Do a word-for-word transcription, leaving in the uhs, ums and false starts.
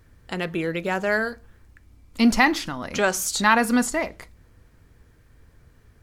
and a beer together. Intentionally. Just. Not as a mistake.